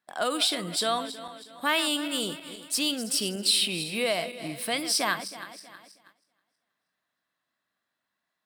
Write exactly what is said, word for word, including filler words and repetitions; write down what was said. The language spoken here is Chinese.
Ocean 中，欢迎你尽情取悦与分享。